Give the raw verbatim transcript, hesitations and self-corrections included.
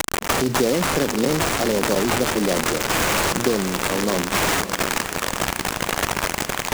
Suggereix fragments aleatoris de fullatge, d'on el nom.